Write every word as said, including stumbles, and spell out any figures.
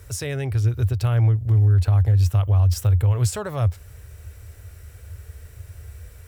say anything because at the time when we were talking, I just thought, wow, I'll just let it go. And it was sort of a,